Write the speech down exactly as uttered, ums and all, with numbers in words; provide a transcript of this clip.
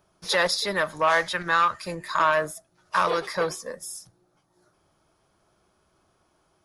Ingestion of large amount can cause alkalosis.